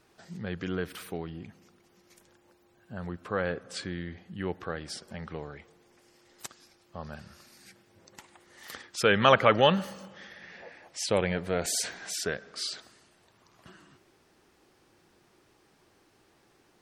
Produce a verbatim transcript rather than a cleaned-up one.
may be lived for you. And we pray it to your praise and glory. Amen. So Malachi one, starting at verse six.